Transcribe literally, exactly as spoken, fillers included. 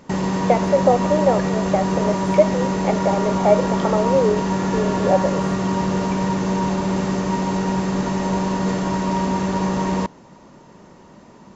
Jackson Volcano in Jackson, Mississippi, and Diamond Head in Honolulu being the others.